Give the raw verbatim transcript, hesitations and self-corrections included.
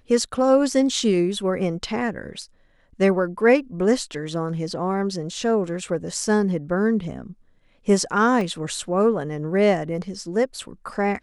His clothes and shoes were in tatters. There were great blisters on his arms and shoulders where the sun had burned him. His eyes were swollen and red, and his lips were cracked